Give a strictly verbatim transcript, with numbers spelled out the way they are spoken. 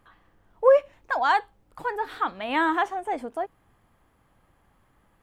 อุ๊ยแต่ว่าคนจะขำไหมอะถ้าฉันใส่ชุดเจ้า